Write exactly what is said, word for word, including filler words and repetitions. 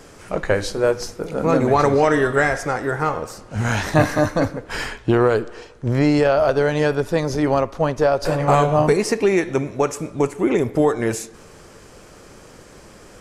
Okay, so that's... The, well, that you want to water your grass, not your house. You're right. The, uh, are there any other things that you want to point out to anyone uh, at home? Basically, the, what's, what's really important is